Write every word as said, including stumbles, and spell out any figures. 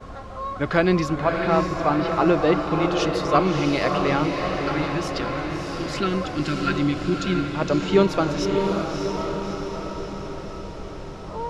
Wir können in diesem Podcast zwar nicht alle weltpolitischen Zusammenhänge erklären, aber ihr wisst ja, Russland unter Wladimir Putin hat am vierundzwanzigsten